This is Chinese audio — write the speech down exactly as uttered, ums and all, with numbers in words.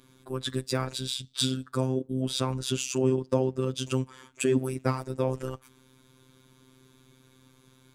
过这个价值是至高无上的，是所有道德之中最伟大的道德。